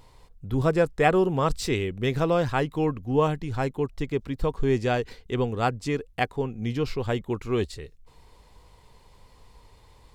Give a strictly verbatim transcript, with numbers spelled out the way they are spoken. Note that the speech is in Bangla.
দুহাজার তেরোর মার্চে মেঘালয় হাইকোর্ট গুয়াহাটি হাইকোর্ট থেকে পৃথক হয়ে যায় এবং রাজ্যের এখন নিজস্ব হাইকোর্ট রয়েছে।